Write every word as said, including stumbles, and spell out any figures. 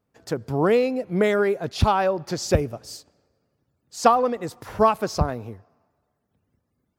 to bring Mary a child to save us. Solomon is prophesying here.